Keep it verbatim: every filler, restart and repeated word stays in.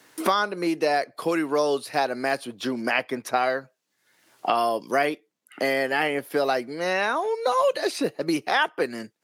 fond of me that Cody Rhodes had a match with Drew McIntyre, uh, right? And I didn't feel like, man, I don't know, that should be happening.